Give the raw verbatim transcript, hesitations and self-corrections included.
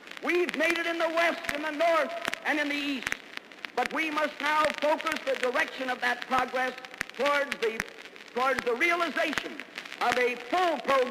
We've made it in the west, in the north, and in the east. But we must now focus the direction of that progress towards the, towards the realization of a full program